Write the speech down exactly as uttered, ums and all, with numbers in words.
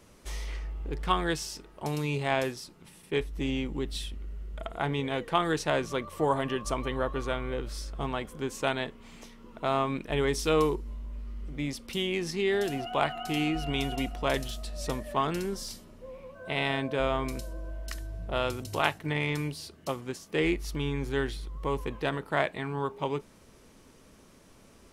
The Congress only has fifty, which, I mean, uh, Congress has like four hundred something representatives, unlike the Senate. Um, anyway, so these P's here, these black P's, means we pledged some funds, and um, uh, the black names of the states means there's both a Democrat and a Republican.